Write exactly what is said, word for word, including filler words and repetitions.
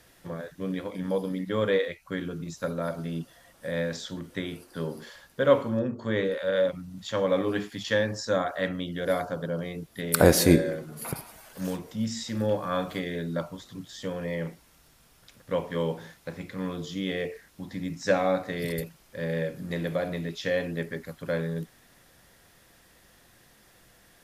Ma l'unico- il modo migliore è quello di installarli eh, sul tetto, però comunque ehm, diciamo, la loro efficienza è migliorata veramente Eh sì, ehm, moltissimo, anche la costruzione, proprio le tecnologie utilizzate eh, nelle, va- nelle celle per catturare